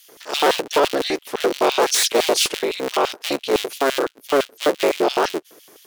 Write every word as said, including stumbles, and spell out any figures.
Thank you for, for, for being a